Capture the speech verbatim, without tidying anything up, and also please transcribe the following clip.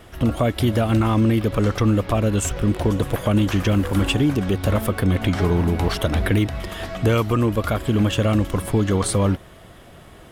پښتونخوا کې د عامه امنیت د پلټون لپاره د سپریم کورټ د پخوانی ججانو په مشرۍ د بې طرفه کمیټې جوړولو غوښتنه کړې. د بنو بکاقیلو مشرانو پر فوج او سوال